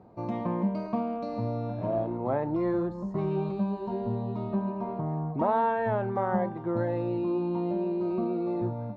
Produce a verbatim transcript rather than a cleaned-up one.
And when you see my unmarked grave,